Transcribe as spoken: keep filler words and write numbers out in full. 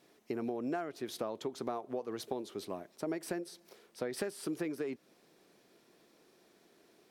in a more narrative style, talks about what the response was like. Does that make sense? So he says some things that he